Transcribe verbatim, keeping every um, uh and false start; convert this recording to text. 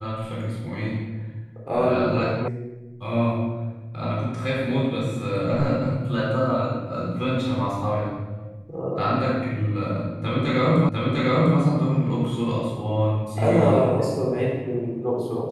أنا مش فاكر اسمه ايه. اه آه لا. الأولاني. اه انا كنت خايف موت بس آه طلعتها ادفنتشر مع اصحابي يعني. انت آه. عندك ال... طب انت جربت طب انت جربت مثلا تروح الاقصر، اسوان، سيوه؟ انا اصلا عيلتي من الاقصر.